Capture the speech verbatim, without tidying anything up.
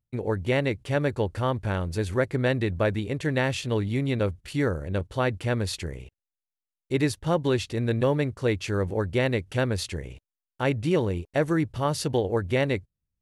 organic chemical compounds as recommended by the International Union of Pure and Applied Chemistry. It is published in the Nomenclature of Organic Chemistry. Ideally, every possible organic